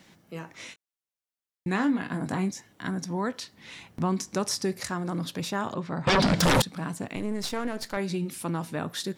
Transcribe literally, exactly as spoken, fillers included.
Ja. Met name aan het eind, aan het woord. Want dat stuk gaan we dan nog speciaal over hardartrose praten. En in de show notes kan je zien vanaf welk stuk